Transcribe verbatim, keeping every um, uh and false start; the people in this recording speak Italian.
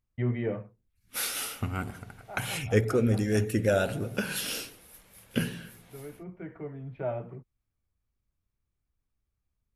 Yu-Gi-Oh! E come dimenticarlo? Dove tutto è cominciato.